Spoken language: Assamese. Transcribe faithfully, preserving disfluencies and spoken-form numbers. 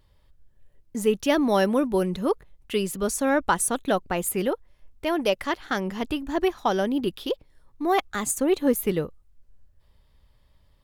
যেতিয়া মই মোৰ বন্ধুক ত্ৰিছ বছৰৰ পাছত লগ পাইছিলোঁ তেওঁ দেখাত সাংঘাতিকভাৱে সলনি দেখি মই আচৰিত হৈছিলোঁ।